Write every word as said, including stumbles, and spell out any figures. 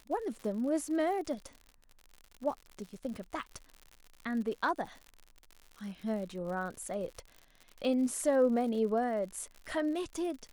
One of them was murdered. What do you think of that? And the other? I heard your aunt say it, in so many words, committed